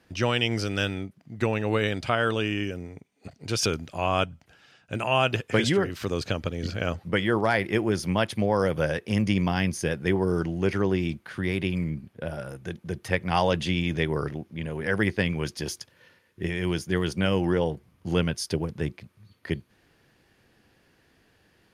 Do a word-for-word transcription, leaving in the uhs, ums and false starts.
joinings and then going away entirely, and just an odd, an odd but history for those companies. Yeah. But you're right. It was much more of an indie mindset. They were literally creating uh, the, the technology. They were, you know, everything was just, it was, there was no real limits to what they could, could